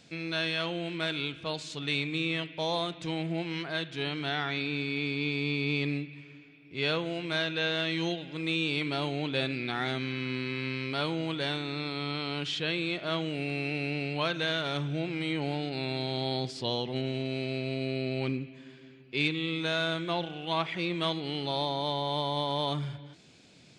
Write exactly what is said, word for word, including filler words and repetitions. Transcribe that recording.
إن يوم الفصل ميقاتهم أجمعين يوم لا يغني مولى عن مولى شيئا ولا هم ينصرون إلا من رحم الله